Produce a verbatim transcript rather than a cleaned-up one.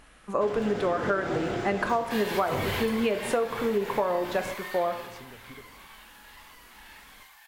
opened the door hurriedly and called to his wife, with whom he had so cruelly quarrelled just before.